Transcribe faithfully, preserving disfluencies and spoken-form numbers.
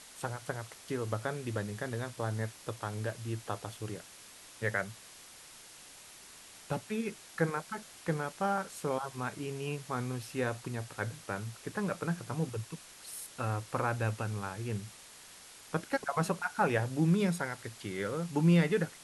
sangat-sangat kecil bahkan dibandingkan dengan planet tetangga di tata surya, ya kan? Tapi kenapa kenapa selama ini manusia punya peradaban, kita nggak pernah ketemu bentuk eh, peradaban lain? Tapi kan nggak masuk akal ya, bumi yang sangat kecil, bumi aja udah